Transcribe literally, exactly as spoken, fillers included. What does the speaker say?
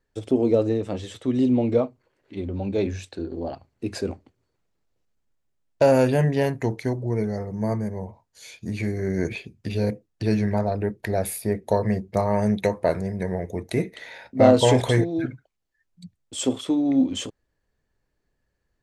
Surtout regardé, enfin, j'ai surtout lu le manga. Et le manga est juste, euh, voilà, excellent. Euh, j'aime bien Tokyo Ghoul également, mais bon, je, j'ai, j'ai du mal à le classer comme étant un top anime de mon côté. Par Bah, contre, surtout, surtout,